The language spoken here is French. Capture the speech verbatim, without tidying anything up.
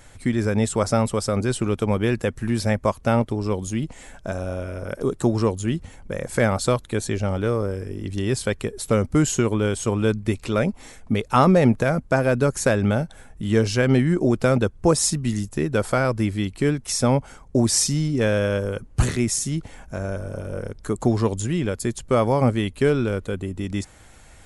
Les années soixante soixante-dix où l'automobile était plus importante aujourd'hui euh, qu'aujourd'hui, ben, fait en sorte que ces gens-là, euh, ils vieillissent. Fait que c'est un peu sur le, sur le déclin. Mais en même temps, paradoxalement, il n'y a jamais eu autant de possibilités de faire des véhicules qui sont aussi euh, précis euh, qu'aujourd'hui. Là. Tu sais, tu peux avoir un véhicule, tu as des... des, des